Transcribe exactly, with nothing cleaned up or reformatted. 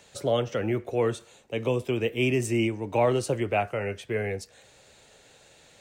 Just launched our new course that goes through the A to Z, regardless of your background or experience.